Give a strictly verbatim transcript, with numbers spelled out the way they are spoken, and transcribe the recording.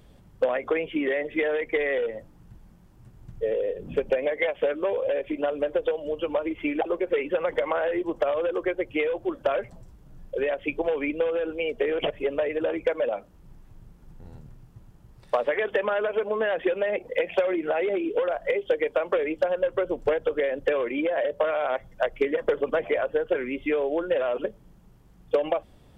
no hay coincidencia de que eh, se tenga que hacerlo. Eh, finalmente son mucho más visibles lo que se dice en la Cámara de Diputados de lo que se quiere ocultar, de así como vino del Ministerio de Hacienda y de la Bicameral. Pasa que el tema de las remuneraciones extraordinarias y horas extras que están previstas en el presupuesto, que en teoría es para aquellas personas que hacen servicio vulnerable, son bastante